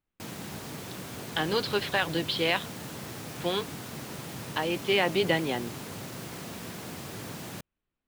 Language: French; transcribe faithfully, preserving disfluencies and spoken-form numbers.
Un autre frère de Pierre, Pons, a été abbé d'Aniane.